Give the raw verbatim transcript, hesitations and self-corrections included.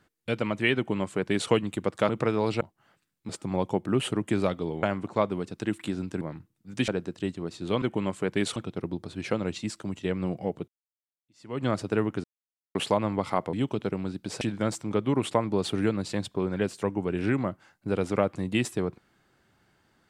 Это Матвей Докунов, и это «Исходники подкаста». Мы продолжаем. Место «Молоко плюс», руки за голову. Будем выкладывать отрывки из интервью. две тысячи двадцать третьего сезона Докунов, и это «Исходник», который был посвящен российскому тюремному опыту. И сегодня у нас отрывок из Русланом Вахаповым, который мы записали. В две тысячи двенадцатом году Руслан был осужден на семь с половиной лет строгого режима за развратные действия.